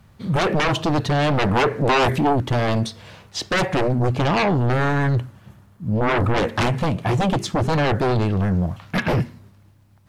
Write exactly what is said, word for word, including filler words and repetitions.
most of the time, or very few times, spectrum, we can all learn more grit. I think. I think it's within our ability to learn more.